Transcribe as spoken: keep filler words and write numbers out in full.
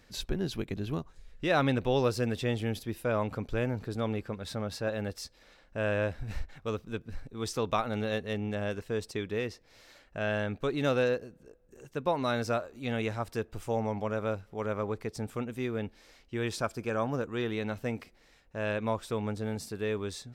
spinner's wicket as well. Yeah, I mean, the bowlers in the changing rooms, to be fair, aren't complaining, because normally you come to Somerset and it's, uh, well, the, the, we're still batting in the, in, uh, the first two days. Um, but, you know, the the bottom line is that, you know, you have to perform on whatever whatever wicket's in front of you, and you just have to get on with it, really. And I think uh, Mark Stoneman's innings today was